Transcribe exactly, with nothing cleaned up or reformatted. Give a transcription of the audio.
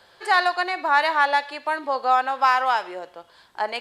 ચાલકોને ભારે હાલાકી પણ ભોગવવાનો વારો આવ્યો હતો અને